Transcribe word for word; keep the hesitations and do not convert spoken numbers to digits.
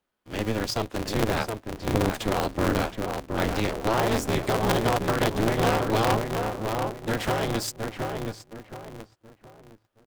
Maybe there's something to that. Something to move to Alberta. To Alberta. Idea. Why is the government in Alberta doing that? Well, they're trying to. They're trying to. They're trying to.